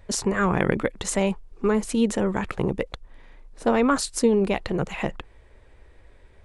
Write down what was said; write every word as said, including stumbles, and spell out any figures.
Just now, I regret to say, my seeds are rattling a bit, so I must soon get another head.